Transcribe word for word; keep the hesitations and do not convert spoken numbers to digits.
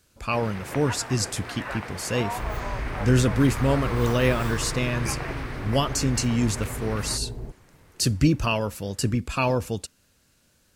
Powering the Force is to keep people safe. There's a brief moment where Leia understands wanting to use the Force to be powerful, to be powerful,